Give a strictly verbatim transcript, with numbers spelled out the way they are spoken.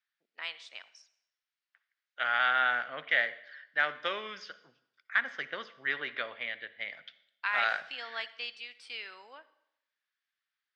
Nine Inch Nails. Ah, okay. Now those, honestly, those really go hand in hand. I Uh, feel like they do too.